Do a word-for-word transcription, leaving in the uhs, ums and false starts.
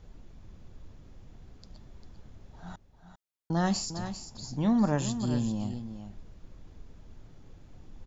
настя с днем рождения.